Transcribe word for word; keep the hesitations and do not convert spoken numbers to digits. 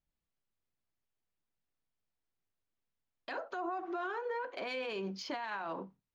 Eu tô roubando. Ei, tchau.